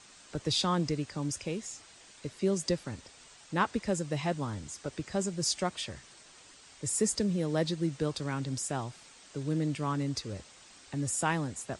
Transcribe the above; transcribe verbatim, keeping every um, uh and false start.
But the Sean Diddy Combs case? It feels different. Not because of the headlines, but because of the structure. The system he allegedly built around himself, the women drawn into it, and the silence that